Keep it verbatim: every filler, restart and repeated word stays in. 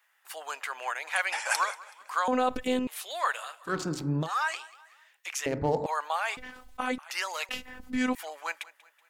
full winter morning, having gro- grown up in Florida versus my example or my idyllic, beautiful winter